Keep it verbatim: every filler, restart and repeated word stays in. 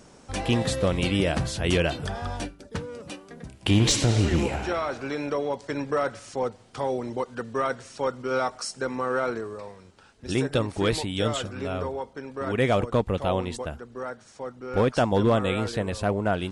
Kingston iría saiora. Kingston iría. George Lindo up in Bradford town, but the Bradford blacks them a rally round. Linton Kwesi Johnson da gure gaurko protagonista. Poeta moduan egin zen ezaguna Linton